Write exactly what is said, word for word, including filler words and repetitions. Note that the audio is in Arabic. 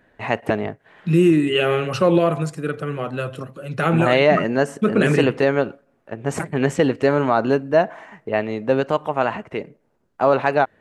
الناحيه التانيه. ليه يعني؟ ما شاء الله اعرف ناس كتير بتعمل معادلات تروح بقى. انت ما عامل هي الناس سيبك من الناس اللي امريكا. بتعمل الناس الناس اللي بتعمل معادلات ده، يعني ده بيتوقف على حاجتين. اول حاجه